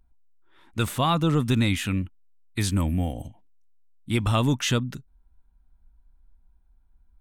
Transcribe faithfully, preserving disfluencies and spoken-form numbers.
The father of the nation is no more. ये भावुक शब्द